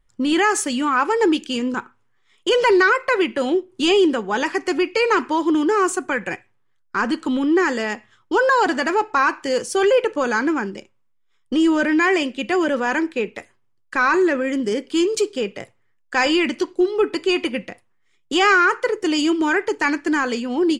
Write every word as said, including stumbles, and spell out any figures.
நிராசையும் அவநம்பிக்கையும் தான். இந்த நாட்டை விட்டும் ஏன் இந்த உலகத்தை விட்டே நான் போகணும்னு ஆசைப்படுறேன். அதுக்கு முன்னால உன்ன ஒரு தடவை பார்த்து சொல்லிட்டு போலான்னு வந்தேன். நீ ஒரு நாள் என்கிட்ட ஒரு வரம் கேட்ட, காலில் விழுந்து கெஞ்சி கேட்ட, கையெடுத்து கும்பிட்டு கேட்டுக்கிட்ட. என் ஆத்திரத்திலையும் முரட்டு தனத்தினாலையும் நீ